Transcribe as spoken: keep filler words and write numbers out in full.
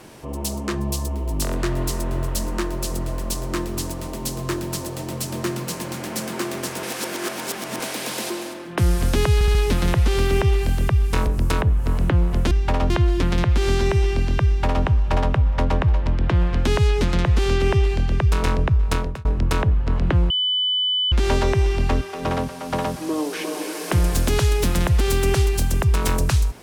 Motion.